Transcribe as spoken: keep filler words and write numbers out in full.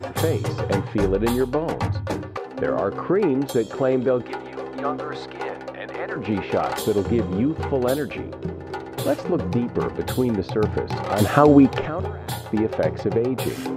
face and feel it in your bones. There are creams that claim they'll give you younger skin and energy shots that'll give youthful energy. Let's look deeper between the surface on how we counteract the effects of aging.